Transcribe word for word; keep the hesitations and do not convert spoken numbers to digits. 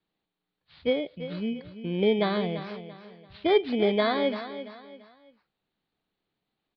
C'est du ménage. C'est du ménage.